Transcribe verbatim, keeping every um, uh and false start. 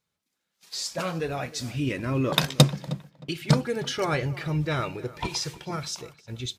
Standard item here. Now look, if you're going to try and come down with a piece of plastic and just